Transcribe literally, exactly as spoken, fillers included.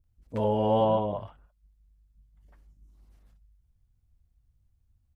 おー。